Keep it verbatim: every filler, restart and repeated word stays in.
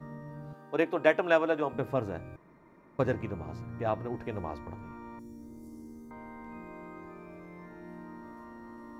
और एक तो डेटम लेवल है जो हम पे फर्ज है, फजर की नमाज, कि आपने उठ के नमाज पढ़नी है।